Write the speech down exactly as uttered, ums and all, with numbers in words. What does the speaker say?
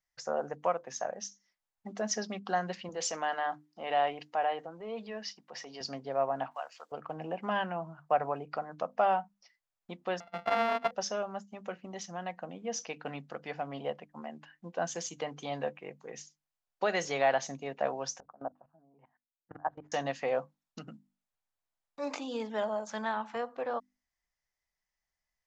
gusta del deporte, ¿sabes? Entonces mi plan de fin de semana era ir para ahí donde ellos y pues ellos me llevaban a jugar fútbol con el hermano, a jugar vóley con el papá y pues pasaba más tiempo el fin de semana con ellos que con mi propia familia, te comento. Entonces sí te entiendo que pues puedes llegar a sentirte a gusto con otra familia. A ti suene feo. Sí, es verdad, sonaba feo, pero